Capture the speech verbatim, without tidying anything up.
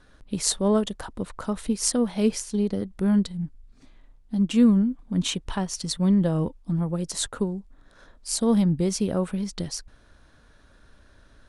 He swallowed a cup of coffee so hastily that it burned him, and June, when she passed his window on her way to school, saw him busy over his desk.